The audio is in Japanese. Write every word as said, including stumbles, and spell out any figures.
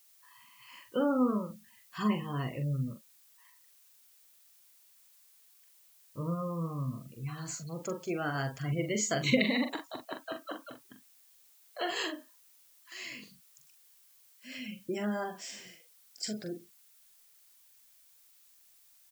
うん。はいはい。うん。うーん。いや、その時は大変でしたね。いやー、ちょっと